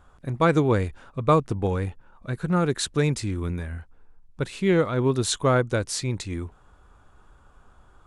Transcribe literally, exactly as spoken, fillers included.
And by the way, about the boy, I could not explain to you in there, but here I will describe that scene to you.